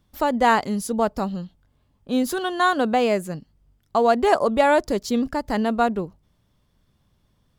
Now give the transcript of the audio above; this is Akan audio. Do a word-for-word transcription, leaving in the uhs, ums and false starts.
fa da nsu bɔtɔ ho. Nsu no n'ano bɛyɛ dzen. Ɔwɔ dɛ obiara tɔ kyim kata ne ba do.